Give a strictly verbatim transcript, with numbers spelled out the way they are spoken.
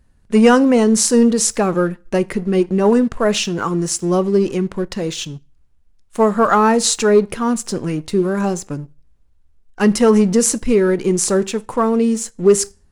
The young men soon discovered they could make no impression on this lovely importation, for her eyes strayed constantly to her husband, until he disappeared in search of cronies, whiskey,